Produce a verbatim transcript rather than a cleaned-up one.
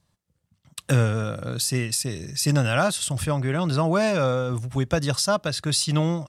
euh, ces, ces, ces nanas-là se sont fait engueuler en disant « Ouais, euh, vous pouvez pas dire ça parce que sinon